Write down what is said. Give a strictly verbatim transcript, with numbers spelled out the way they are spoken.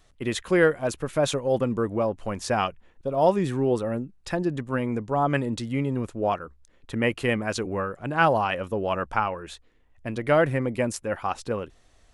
It is clear, as Professor Oldenburg well points out, that all these rules are intended to bring the Brahmin into union with water, to make him, as it were, an ally of the water powers, and to guard him against their hostility.